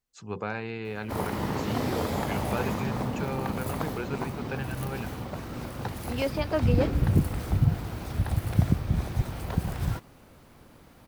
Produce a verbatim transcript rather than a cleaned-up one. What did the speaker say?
Su papá es algo reconocido, como que los padres tienen mucho renombre y por eso los hijos están en la novela. Yo siento que ella